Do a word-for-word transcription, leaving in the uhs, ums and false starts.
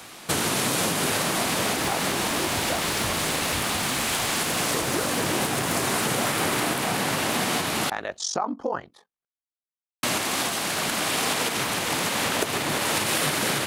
And at some point,